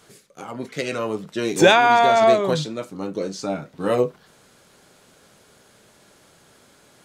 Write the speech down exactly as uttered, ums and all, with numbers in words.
I'm with Kane, I'm with Jay. All these guys didn't question nothing, man. Got inside, bro.